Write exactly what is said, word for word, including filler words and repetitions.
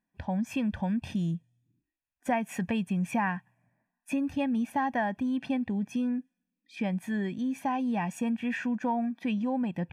同性同体。在此背景下，今天弥撒的第一篇读经选自《依撒意亚先知书》中最优美的